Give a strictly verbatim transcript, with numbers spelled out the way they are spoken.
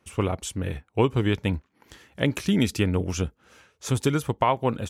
prolaps med rødpåvirkning er en klinisk diagnose, som stilles på baggrund af